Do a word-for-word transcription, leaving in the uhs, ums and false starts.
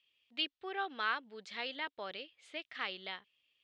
ଦୀପୁର ମା ବୁଝାଇଲା ପରେ ସେ ଖାଇଲା।